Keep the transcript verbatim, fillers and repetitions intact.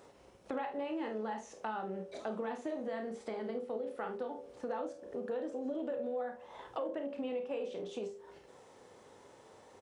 threatening and less um, aggressive than standing fully frontal. So that was good. It's a little bit more open communication. She's